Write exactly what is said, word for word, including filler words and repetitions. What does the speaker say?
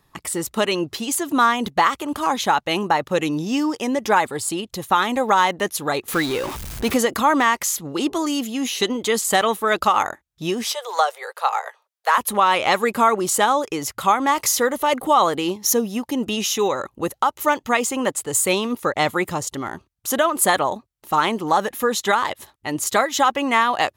is putting peace of mind back in car shopping by putting you in the driver's seat to find a ride that's right for you. Because at CarMax, we believe you shouldn't just settle for a car. You should love your car. That's why every car we sell is CarMax certified quality, so you can be sure with upfront pricing that's the same for every customer. So don't settle. Find love at first drive and start shopping now at